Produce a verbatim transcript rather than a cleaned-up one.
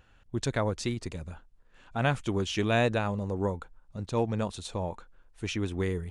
We took our tea together, and afterwards she lay down on the rug and told me not to talk, for she was weary.